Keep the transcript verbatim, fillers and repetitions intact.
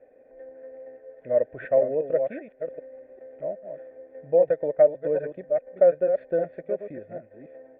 Agora puxar o outro aqui, certo? Então, bom ter colocado os dois aqui por causa da distância que eu fiz, né?